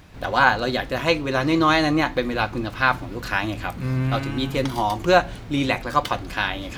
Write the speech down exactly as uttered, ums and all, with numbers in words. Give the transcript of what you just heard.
แต่ว่าเราอยากจะให้เวลาน้อยๆนั้นเนี่ยเป็นเวลาคุณภาพของลูกค้าไงครับเราถึงมีเทียนหอมเพื่อรีแลกซ์แล้วก็ผ่อนคลายไงครับ